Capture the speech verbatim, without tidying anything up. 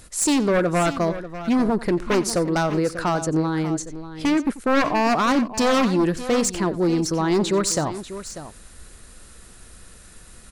See, Lord of Arkle, you who can prate so loudly of cards and lions, here before all I dare you to face Count William's lions yourself.